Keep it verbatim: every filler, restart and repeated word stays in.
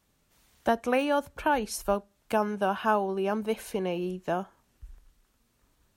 Dadleuodd Price fod ganddo hawl i amddiffyn ei eiddo.